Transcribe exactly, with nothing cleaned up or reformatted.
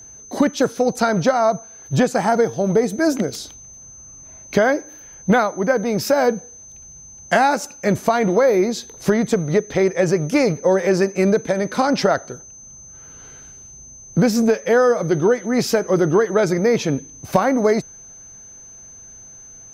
quit your full-time job just to have a home-based business. Okay? Now, with that being said, ask and find ways for you to get paid as a gig or as an independent contractor. This is the era of the Great Reset or the Great Resignation. Find ways